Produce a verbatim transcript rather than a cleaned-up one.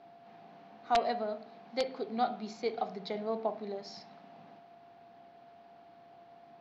However, that could not be said of the general populace.